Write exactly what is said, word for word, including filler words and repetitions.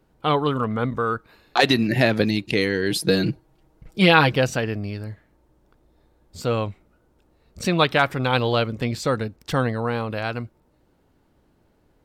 I don't really remember. I didn't have any cares then. Yeah, I guess I didn't either. So, it seemed like after nine eleven, things started turning around, Adam.